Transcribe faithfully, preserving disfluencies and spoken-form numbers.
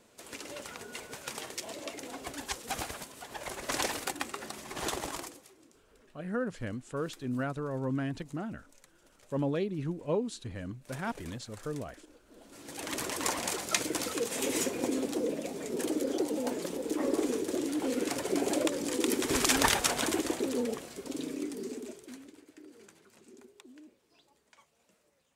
I heard of him first in rather a romantic manner, from a lady who owes to him the happiness of her life.